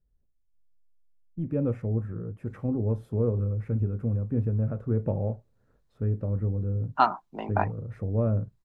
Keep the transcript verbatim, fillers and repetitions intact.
一边的手指去撑住我所有的身体的重量，并且那还特别薄，所以导致我的啊，明白。这个手腕